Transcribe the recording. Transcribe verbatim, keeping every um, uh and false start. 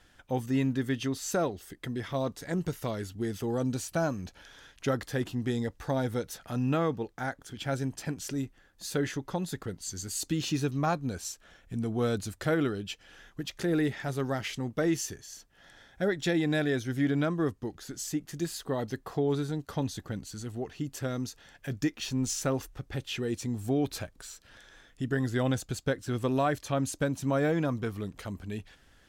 of the individual self. It can be hard to empathise with or understand, drug taking being a private, unknowable act which has intensely social consequences, a species of madness, in the words of Coleridge, which clearly has a rational basis. Eric J. Yaneli has reviewed a number of books that seek to describe the causes and consequences of what he terms addiction's self-perpetuating vortex. He brings the honest perspective of a lifetime spent in my own ambivalent company,